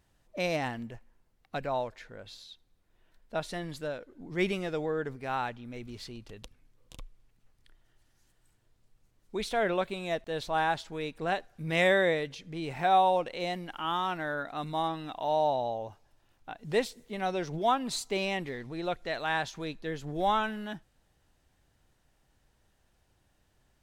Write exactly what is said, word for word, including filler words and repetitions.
and adulterous. Thus ends the reading of the Word of God. You may be seated. We started looking at this last week. Let marriage be held in honor among all. Uh, this, you know, there's one standard we looked at last week. There's one